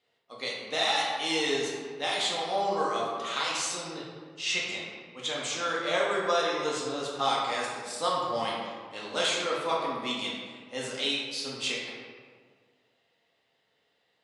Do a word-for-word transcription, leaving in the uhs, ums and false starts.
Okay, that is the actual owner of Tyson Chicken, which I'm sure everybody listening to this podcast at some point, unless you're a fucking vegan, has ate some chicken.